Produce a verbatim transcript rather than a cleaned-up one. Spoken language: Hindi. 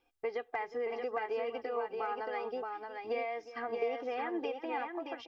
फिर जब पैसे देने की बारी आएगी तो बहाना बनाएंगी, यस हम देख रहे हैं, हम देते हैं आपको,